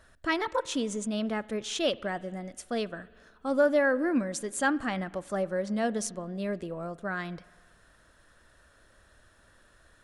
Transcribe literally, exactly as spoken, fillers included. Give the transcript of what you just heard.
Pineapple cheese is named after its shape rather than its flavor, although there are rumors that some pineapple flavor is noticeable near the oiled rind.